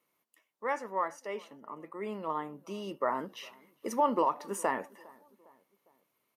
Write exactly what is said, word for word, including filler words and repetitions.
Reservoir Station on the Green Line D branch is one block to the south.